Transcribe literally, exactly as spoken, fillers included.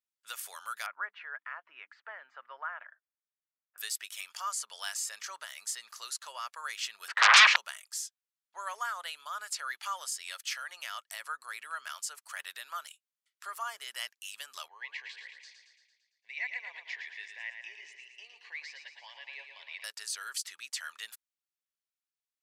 The former got richer at the expense of the latter. This became possible as central banks, in close cooperation with commercial banks, were allowed a monetary policy of churning out ever greater amounts of credit and money, provided at even lower interest rates. The economic truth is that it is the increase in the quantity of money that deserves to be termed inflation.